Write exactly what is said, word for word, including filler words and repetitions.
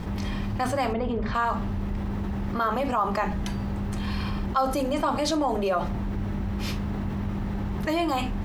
นักแสดงไม่ได้กินข้าวมาไม่พร้อมกันเอาจริงนี่ซ้อมแค่ชั่วโมงเดียวได้ยังไง